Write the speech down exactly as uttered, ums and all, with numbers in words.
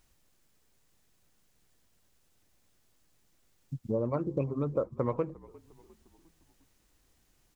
ولما انت كنت انت انت ما كنت